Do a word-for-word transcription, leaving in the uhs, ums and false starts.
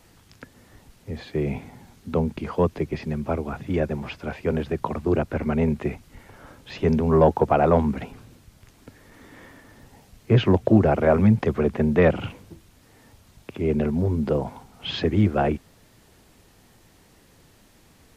Ese Don Quijote que sin embargo hacía demostraciones de cordura permanente, siendo un loco para el hombre. Es locura realmente pretender que en el mundo se viva y